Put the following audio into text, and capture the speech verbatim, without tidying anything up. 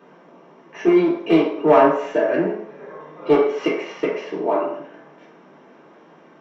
three eight one seven eight six six one.